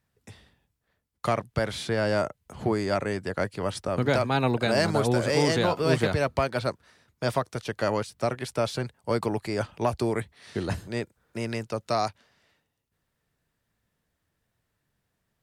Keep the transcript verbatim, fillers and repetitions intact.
Karpersia ja huijarit ja kaikki vastaavia. Okei, okay, mä en ole lukenut näitä uusia. Ei, uusia, ei, no, uusia. Ehkä pidä paikkansa. Meidän faktacheckaaja voisi tarkistaa sen. Oikolukija, laturi. Kyllä. Niin, niin, niin tota...